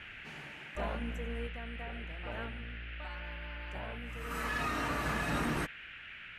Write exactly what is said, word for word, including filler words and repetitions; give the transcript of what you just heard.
Dum diddly dum dum dum dum. Dum diddly dum dum dum.